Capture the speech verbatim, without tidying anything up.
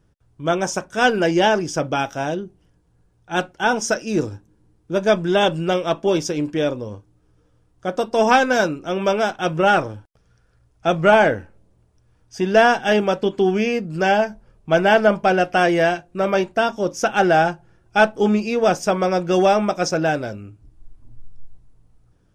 mga sakal na yari sa bakal, at ang sair lagablab ng apoy sa impyerno. Katotohanan ang mga abrar. Abrar, sila ay matutuwid na mananampalataya na may takot sa Allah at umiiwas sa mga gawang makasalanan.